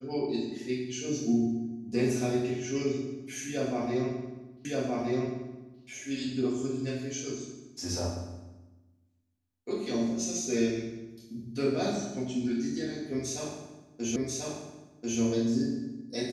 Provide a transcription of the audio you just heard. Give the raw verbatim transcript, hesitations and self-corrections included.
Et de créer quelque chose ou d'être avec quelque chose, puis avoir rien, puis avoir rien, puis de redevenir quelque chose. OK, en vrai, ça c'est de base, quand tu me le dis direct comme ça, je comme ça, j'aurais dit être